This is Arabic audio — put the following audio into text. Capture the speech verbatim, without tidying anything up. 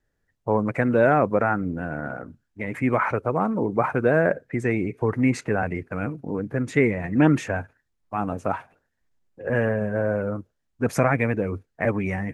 هو المكان ده عبارة عن آه، يعني في بحر طبعا، والبحر ده فيه زي كورنيش كده عليه، تمام، وتمشية يعني ممشى، معنى صح. آه، ده بصراحة جامد أوي أوي يعني.